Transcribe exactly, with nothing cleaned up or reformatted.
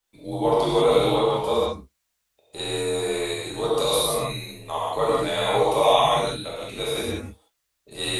وبرضه الولد اللي هو البطل، آه، الواد ده اصلا عبقري يعني. هو طلع عمل قبل كده فيلم